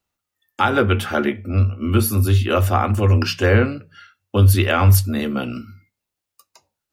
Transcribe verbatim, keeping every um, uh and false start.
Alle Beteiligten müssen sich ihrer Verantwortung stellen und sie ernst nehmen.